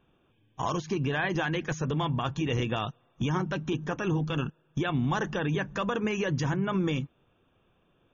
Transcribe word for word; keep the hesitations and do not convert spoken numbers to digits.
और उसके गिराए जाने का सदमा बाकी रहेगा यहां तक कि कत्ल होकर या मरकर या कब्र में या जहन्नम में